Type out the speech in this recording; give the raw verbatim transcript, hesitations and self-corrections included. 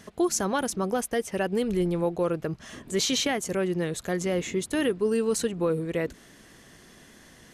Баку Самара смогла стать родным для него городом. Защищать родину и ускользающую историю было его судьбой, уверяет